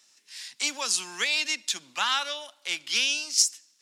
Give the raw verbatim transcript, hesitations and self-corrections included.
He was ready to battle against